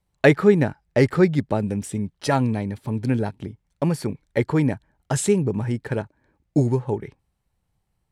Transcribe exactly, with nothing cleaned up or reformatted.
ꯑꯩꯈꯣꯏꯅ ꯑꯩꯈꯣꯏꯒꯤ ꯄꯥꯟꯗꯝꯁꯤꯡ ꯆꯥꯡ ꯅꯥꯏꯅ ꯐꯪꯗꯨꯅ ꯂꯥꯛꯂꯤ, ꯑꯃꯁꯨꯡ ꯑꯩꯈꯣꯏꯅ ꯑꯁꯦꯡꯕ ꯃꯍꯩ ꯈꯔ ꯎꯕ ꯍꯧꯔꯦ꯫